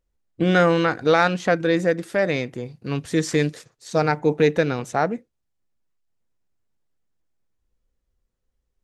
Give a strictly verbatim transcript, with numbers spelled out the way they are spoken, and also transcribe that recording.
Não, na- lá no xadrez é diferente. Não precisa ser só na cor preta, não, sabe?